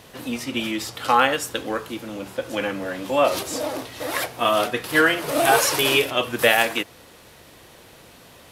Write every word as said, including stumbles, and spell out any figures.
Easy to use ties that work even with, when I'm wearing gloves. Uh, the carrying capacity of the bag is